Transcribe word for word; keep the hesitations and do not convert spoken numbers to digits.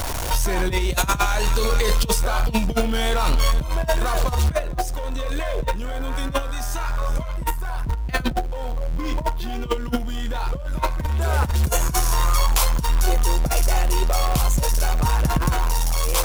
Ser leal, tu hecho está um boomerang. Pra papel, esconde leu, não é não tem notícia. M O B, que não olvida. Que tu vai dar e você trabalha.